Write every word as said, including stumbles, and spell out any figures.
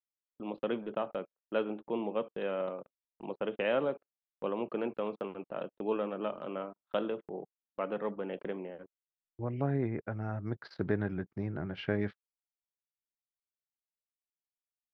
المصاريف بتاعتك لازم تكون مغطية مصاريف عيالك، ولا ممكن انت مثلا انت تقول انا لا انا خلف وبعدين ربنا يكرمني يعني؟ والله أنا ميكس بين الاتنين. أنا شايف